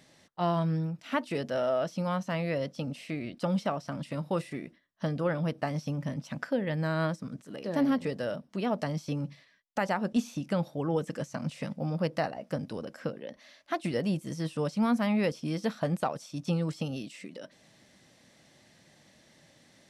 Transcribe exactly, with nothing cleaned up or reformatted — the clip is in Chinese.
嗯，他觉得星光三月进去中小商圈，或许很多人会担心可能抢客人啊什么之类的，但他觉得不要担心，大家会一起更活络这个商圈，我们会带来更多的客人。他举的例子是说，星光三月其实是很早期进入信义区的，